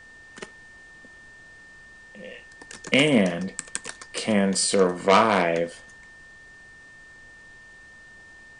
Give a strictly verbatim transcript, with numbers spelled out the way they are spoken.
and can survive